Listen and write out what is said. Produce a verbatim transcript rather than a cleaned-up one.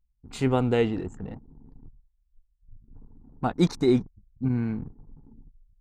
一番大事ですね。まあ、生きていうん。